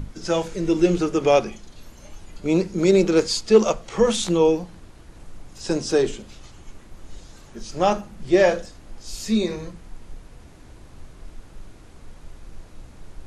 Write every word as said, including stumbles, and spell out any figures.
itself in the limbs of the body, mean, meaning that it's still a personal sensation. It's not yet seen